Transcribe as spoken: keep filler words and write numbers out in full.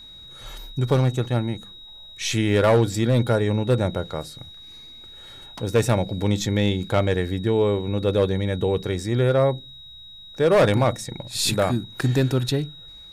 După nu mai cheltuiam nimic. Și erau zile în care eu nu dădeam pe acasă. Îți dai seama, cu bunicii mei camere video, nu dădeau de mine două, trei zile, era teroare maximă. Și da. c- când te întorceai?